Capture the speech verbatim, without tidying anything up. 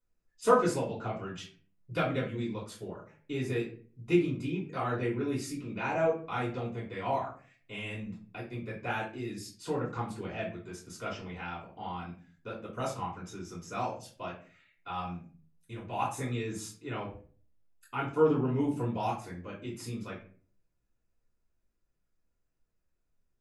surface level coverage W W E looks for. Is it digging deep? Are they really seeking that out? I don't think they are. And I think that that is sort of comes to a head with this discussion we have on the, the press conferences themselves. But, um, you know, boxing is, you know, I'm further removed from boxing, but it seems like